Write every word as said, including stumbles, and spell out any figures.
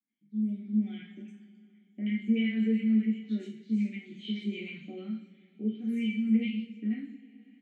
Unuttum artık. Yani diğer adayıma gitti, kimle gideceğiz diyelim falan. O sıra İzmir'e gittim.